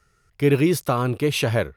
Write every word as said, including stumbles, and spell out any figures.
کرغیزستان کے شہر